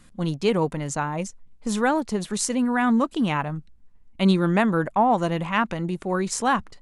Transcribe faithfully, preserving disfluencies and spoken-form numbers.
When he did open his eyes, his relatives were sitting around looking at him, and he remembered all that had happened before he slept.